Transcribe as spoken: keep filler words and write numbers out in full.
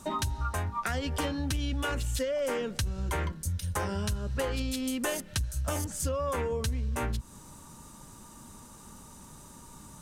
I can be myself again. Ah, baby, I'm sorry.